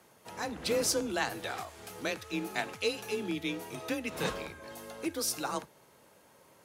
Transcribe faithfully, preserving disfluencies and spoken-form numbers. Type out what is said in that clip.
and Jason Landau met in an A A meeting in twenty thirteen. It was love.